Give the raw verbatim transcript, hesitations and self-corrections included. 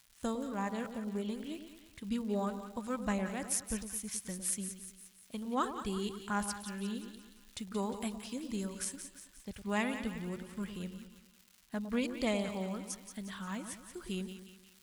though rather unwillingly, to be won over by Red's persistency, and one day asked Rin to go and kill the oxen that were in the wood for him, and bring their horns and hides to him.